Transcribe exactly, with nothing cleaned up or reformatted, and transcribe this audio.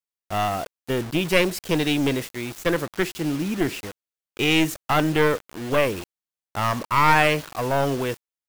Uh, the D. James Kennedy Ministry Center for Christian Leadership is underway. Um, I, along with